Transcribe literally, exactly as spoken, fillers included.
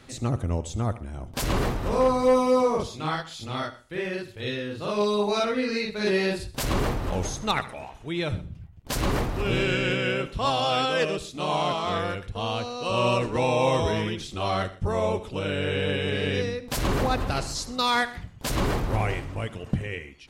Snark an old snark now. Oh, snark, snark, fizz, fizz, oh, what a relief it is. Oh, snark off, will ya? Lift high the snark, high the roaring snark proclaim. What the snark? Ryan Michael Page.